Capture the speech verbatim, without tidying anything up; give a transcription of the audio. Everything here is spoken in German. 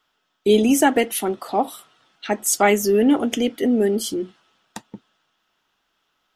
Elisabeth von Koch hat zwei Söhne und lebt in München.